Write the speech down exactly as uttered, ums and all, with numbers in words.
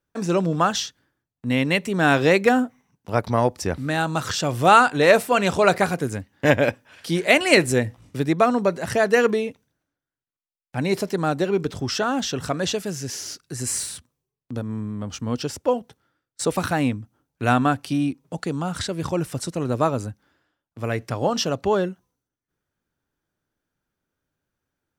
אם זה לא מומש, נהניתי מהרגע, רק מהאופציה. מהמחשבה, לאיפה אני יכול לקחת את זה. כי אין לי את זה. ודיברנו אחרי הדרבי, אני יצאתי מהדרבי בתחושה של חמש אפס, זה, זה במשמעות של ספורט, סוף החיים. למה? כי, אוקיי, מה עכשיו יכול לפצות על הדבר הזה? אבל היתרון של הפועל,